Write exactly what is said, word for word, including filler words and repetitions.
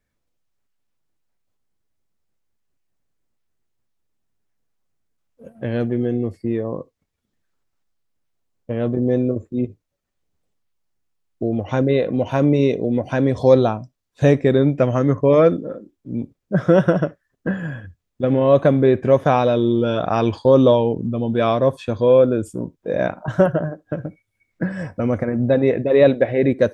غبي منه فيه اه. غبي منه فيه. ومحامي محامي ومحامي خلع. فاكر انت محامي خلع؟ لما هو كان بيترافع على ال... على الخلع ده ما بيعرفش خالص وبتاع. لما كانت داليا داليا البحيري كانت